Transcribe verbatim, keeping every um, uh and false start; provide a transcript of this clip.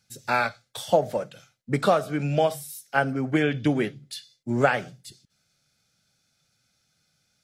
are covered because we must and we will do it right.